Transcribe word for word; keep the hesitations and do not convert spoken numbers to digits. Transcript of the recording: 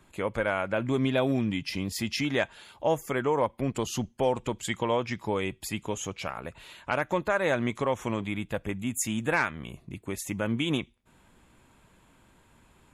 che opera dal duemilaundici in Sicilia, offre loro appunto supporto psicologico e psicosociale. A raccontare al microfono di Rita Pedizzi i drammi di questi bambini